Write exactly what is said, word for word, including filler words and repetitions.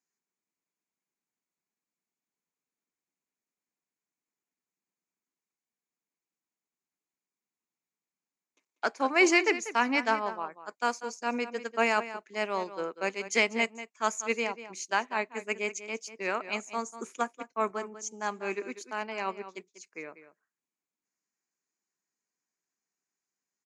A, Tom ve Jerry'de bir sahne daha var. Hatta sosyal medyada bayağı popüler oldu. Böyle cennet tasviri yapmışlar. Herkese "geç, geç" diyor. En son ıs ıslak bir torbanın içinden böyle üç tane yavru kedi çıkıyor.